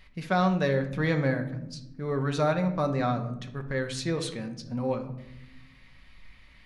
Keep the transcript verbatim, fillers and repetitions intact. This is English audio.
He found there three Americans who were residing upon the island to prepare sealskins and oil.